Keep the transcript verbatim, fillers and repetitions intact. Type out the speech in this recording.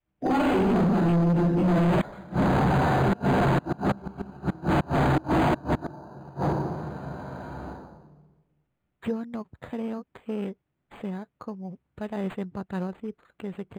Yo no creo que sea como para desempatar o así, porque sé que